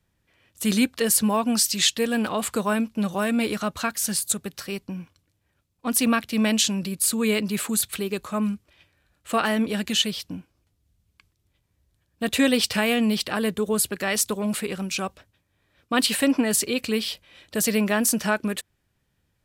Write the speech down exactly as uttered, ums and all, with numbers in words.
Sie liebt es, morgens die stillen, aufgeräumten Räume ihrer Praxis zu betreten. Und sie mag die Menschen, die zu ihr in die Fußpflege kommen, vor allem ihre Geschichten. Natürlich teilen nicht alle Doros Begeisterung für ihren Job. Manche finden es eklig, dass sie den ganzen Tag mit